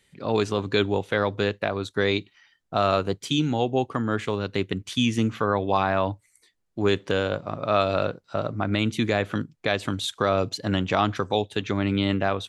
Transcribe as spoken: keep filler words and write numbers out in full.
Always love a good Will Ferrell bit. That was great. Uh, the T-Mobile commercial that they've been teasing for a while with the uh, uh, my main two guy from guys from Scrubs, and then John Travolta joining in. That was